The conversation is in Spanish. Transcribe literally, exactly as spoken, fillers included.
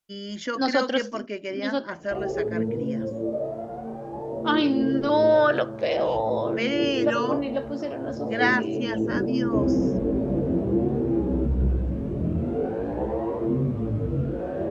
Y yo Nosotros, creo que porque querían nosotros... hacerle sacar crías. Ay, no, lo peor. Pero, lo, lo pusieron a gracias a Dios,